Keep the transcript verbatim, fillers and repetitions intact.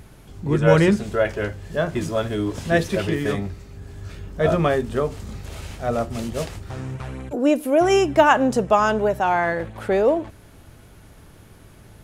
Good He's morning. Our assistant director. Yeah. He's the one who nice to everything. Hear you. I um, do my job. I love my job. We've really gotten to bond with our crew.